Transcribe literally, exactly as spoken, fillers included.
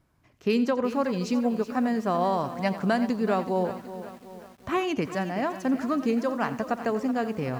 개인적으로 서로 인신공격하면서 그냥 그만두기로 하고 파행이 됐잖아요. 저는 그건 개인적으로 안타깝다고 생각이 돼요.